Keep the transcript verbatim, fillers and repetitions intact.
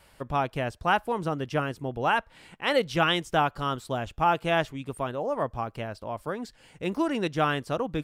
podcast platforms on the Giants mobile app and at giants dot com slash podcast, where you can find all of our podcast offerings, including the Giants Huddle, Big